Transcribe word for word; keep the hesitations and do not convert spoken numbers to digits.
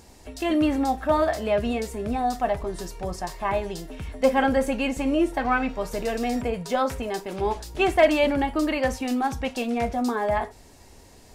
que el mismo Kroll le había enseñado para con su esposa Hailey. Dejaron de seguirse en Instagram y posteriormente Justin afirmó que estaría en una congregación más pequeña llamada